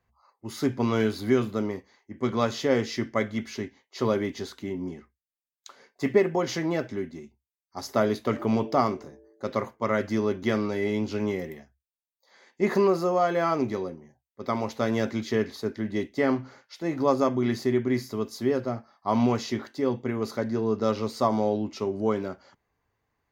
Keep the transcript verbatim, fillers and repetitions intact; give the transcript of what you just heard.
усыпанную звездами и поглощающую погибший человеческий мир. Теперь больше нет людей. Остались только мутанты, которых породила генная инженерия. Их называли ангелами, потому что они отличались от людей тем, что их глаза были серебристого цвета, а мощь их тел превосходила даже самого лучшего воина